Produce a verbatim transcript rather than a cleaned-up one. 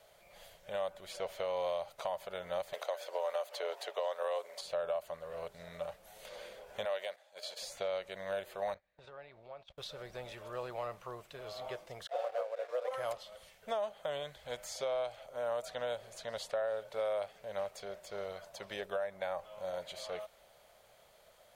you know, we still feel uh, confident enough and comfortable enough to, to go on the road and start off on the road. And, uh, you know, again, it's just uh, getting ready for one. Is there any one specific things you really want to improve to get things going now when it really counts? No, I mean, it's, uh, you know, it's going to it's gonna start, uh, you know, to, to, to be a grind now, uh, just like